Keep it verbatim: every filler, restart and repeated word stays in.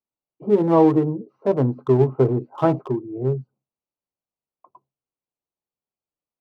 He enrolled in Severn School for his high school years.